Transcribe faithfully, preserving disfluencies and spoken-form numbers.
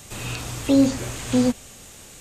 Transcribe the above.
Fi, fi.